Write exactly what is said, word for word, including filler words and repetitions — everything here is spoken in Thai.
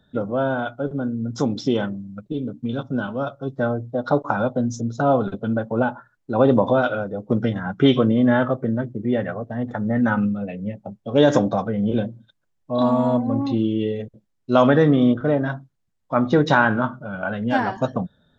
แบบว่าเอ้ยมันมันสุ่มเสี่ยงที่แบบมีลักษณะว่าเอ้ยจะจะเข้าข่ายว่าเป็นซึมเศร้าหรือเป็นไบโพล่าเราก็จะบอกว่าเออเดี๋ยวคุณไปหาพี่คนนี้นะเขาเป็นนักจิตวิทยาเดี๋ยวเขาจะให้คำแนะนำอะไรเงี้ยครับเราก็จะส่งต่อไปอย่างนี้เลยเพราะอ๋บางอทีเราไม่ได้มีเขาเรียกนะความเชี่ยวชาญเนาะเอออะไรเงี้ยค่ะเราก็ส่ง